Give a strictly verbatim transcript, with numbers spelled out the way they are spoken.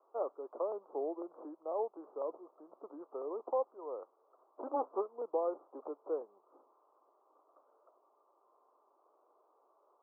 After kindfold and cheap novelty shops, it seems to be fairly popular. People certainly buy stupid things.